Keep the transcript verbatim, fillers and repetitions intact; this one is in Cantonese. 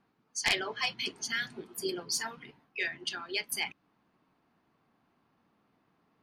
細佬喺屏山紅志路收聯養左一隻